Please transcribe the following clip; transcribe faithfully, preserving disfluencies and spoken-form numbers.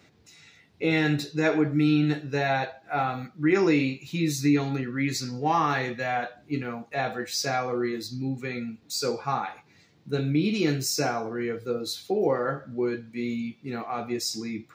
And that would mean that um, really he's the only reason why that, you know, average salary is moving so high. The median salary of those four would be, you know, obviously